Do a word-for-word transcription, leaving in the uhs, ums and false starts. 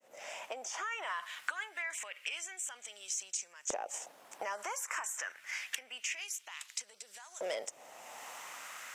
In China, going barefoot isn't something you see too much of. Now, this custom can be traced back to the development